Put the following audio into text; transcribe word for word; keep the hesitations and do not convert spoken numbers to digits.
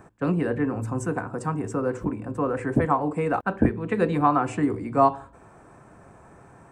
整体的这种层次感和腔体色的处理做的是非常 OK 的。那腿部这个地方呢是有一个